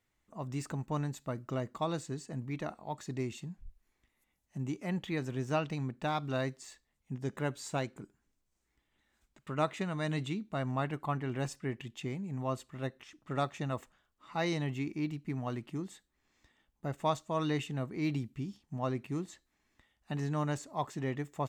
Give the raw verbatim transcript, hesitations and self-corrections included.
of these components by glycolysis and beta oxidation, and the entry of the resulting metabolites into the Krebs cycle. The production of energy by mitochondrial respiratory chain involves product- production of high-energy A T P molecules by phosphorylation of A D P molecules and is known as oxidative